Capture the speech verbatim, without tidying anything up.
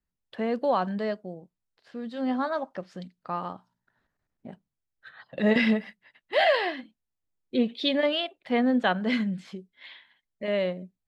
되고 안 되고 둘 중에 하나밖에 없으니까. 야. 예. 이 기능이 되는지 안 되는지. 네.